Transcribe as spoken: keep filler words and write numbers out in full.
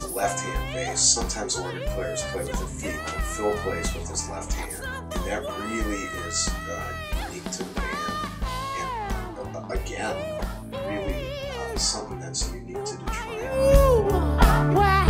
left-hand bass. Sometimes organ players play with their feet, but Phil plays with his left hand, and that really is uh, unique to the band, and uh, again, really uh, something that's unique to Detroit.